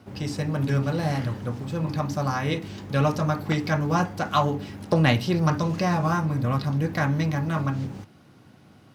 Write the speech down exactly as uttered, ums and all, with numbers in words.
พรีเซนต์เหมือนเดิมนั่นแหละเดี๋ยวเดี๋ยวกูช่วยมึงทำสไลด์เดี๋ยวเราจะมาคุยกันว่าจะเอาตรงไหนที่มันต้องแก้บ้างมึงเดี๋ยวเราทำด้วยกันไม่งั้นน่ะมัน